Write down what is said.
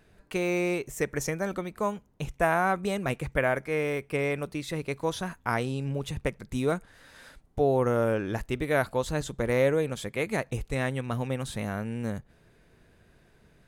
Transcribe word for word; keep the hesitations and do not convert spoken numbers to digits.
que se presenta en el Comic Con está bien. Hay que esperar qué, qué noticias y qué cosas. Hay mucha expectativa por uh, las típicas cosas de superhéroes y no sé qué, que este año más o menos se han